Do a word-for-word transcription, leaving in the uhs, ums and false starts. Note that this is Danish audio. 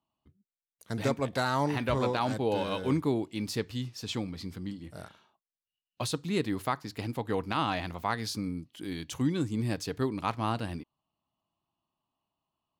Han dobler down, han, han dobler på, down på at, at undgå en terapisession med sin familie. Ja. Og så bliver det jo faktisk, at han får gjort nar af. Han var faktisk sådan, øh, trynet hende her terapeuten ret meget, da han